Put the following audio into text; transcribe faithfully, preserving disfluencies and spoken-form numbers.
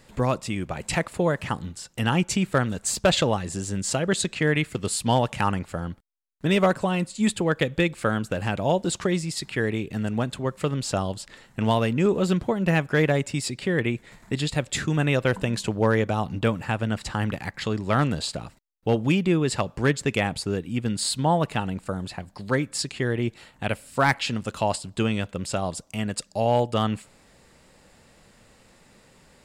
Brought to you by Tech four Accountants, an I T firm that specializes in cybersecurity for the small accounting firm. Many of our clients used to work at big firms that had all this crazy security and then went to work for themselves, and while they knew it was important to have great I T security, they just have too many other things to worry about and don't have enough time to actually learn this stuff. What we do is help bridge the gap so that even small accounting firms have great security at a fraction of the cost of doing it themselves, and it's all done